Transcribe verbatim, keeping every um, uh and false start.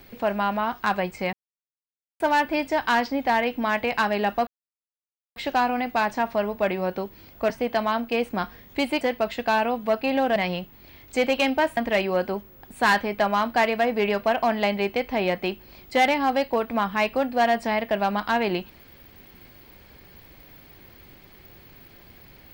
ફરમાવવામાં આવે છે। સવારથી જ આજની તારીખ માટે આવેલા પક્ષકારોને પાછા ફરવું પડ્યું હતું। કોર્સથી તમામ કેસમાં ફિઝિકલ પક્ષકારો વકીલો નહીં, જેથી કેમ્પસ બંધ રહ્યું હતું। સાથે તમામ કાર્યવાહી વિડીયો પર ઓનલાઈન રીતે થઈ હતી, જ્યારે હવે કોર્ટમાં હાઈકોર્ટ દ્વારા જાહેર કરવામાં આવેલી